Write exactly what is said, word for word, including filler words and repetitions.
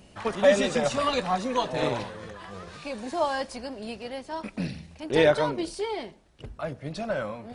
이재 씨 지금 시원하게 다 하신 것 같아요. 그게 무서워요, 지금 이 얘기를 해서? 괜찮죠, 예, 약간... 비 씨? 아니, 괜찮아요.